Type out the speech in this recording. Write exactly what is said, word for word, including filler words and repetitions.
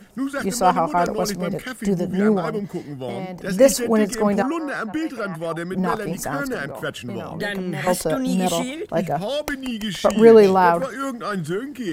You saw how hard it was for me to do the new one. And this, when it's going down, not being sounds going to go, you know, like a metal to metal, like a, but really loud.